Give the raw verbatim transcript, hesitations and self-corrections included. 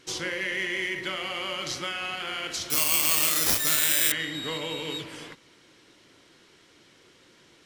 Say, does that star-spangled